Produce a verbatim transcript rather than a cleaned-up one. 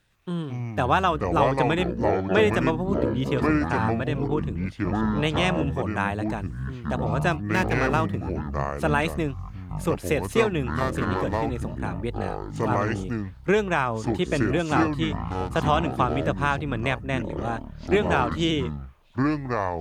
อืม อืม แต่ว่าเรา แต่ เราจะไม่ได้ เรา ไม่ได้จะมาพูดถึง detail สงคราม ไม่ได้มาพูดถึง detail สงคราม ในแง่มุมโหดร้ายแล้วกัน อืม แต่ผมก็จะ น่าจะมาเล่าถึง สไลซ์หนึ่ง ส่วนเศษเสี้ยวหนึ่งของสิ่งที่เกิดขึ้นในสงครามเวียดนาม ว่ามีเรื่องราวที่เป็นเรื่องราวที่สะท้อนถึงความมิตรภาพที่มันแนบแน่น หรือว่าเรื่องราวที่ เรื่องราว